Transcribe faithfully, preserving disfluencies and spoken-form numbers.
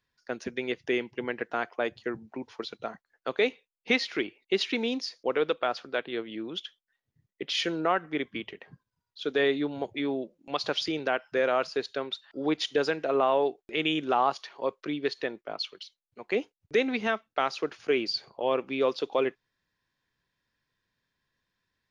considering if they implement attack like your brute force attack. Okay, history. History means whatever the password that you have used, it should not be repeated. So there you you must have seen that there are systems which doesn't allow any last or previous ten passwords. Okay, then we have password phrase, or we also call it